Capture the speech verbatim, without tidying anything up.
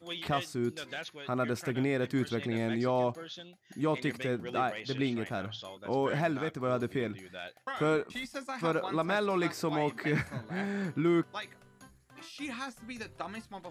kass ut. Han hade stagnerat utvecklingen. Jag, jag tyckte, nej, det blir inget här. Och helvete vad jag hade fel. För, för Lamello liksom och Luke... She has to be the dumbest